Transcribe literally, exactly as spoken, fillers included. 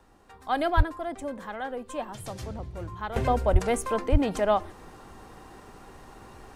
अन्य मानकर जो धारणा रही संपूर्ण भूल। भारत परिवेश प्रति निजर